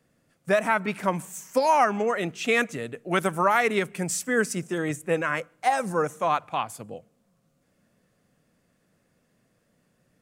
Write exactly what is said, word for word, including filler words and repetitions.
that have become far more enchanted with a variety of conspiracy theories than I ever thought possible.